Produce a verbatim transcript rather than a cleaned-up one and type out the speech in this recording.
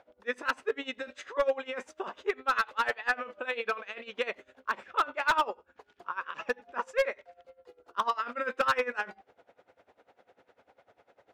This has to be the trolliest fucking map I've ever played on any game. I can't get out. I, I, that's it. I'll, I'm gonna die in. I'm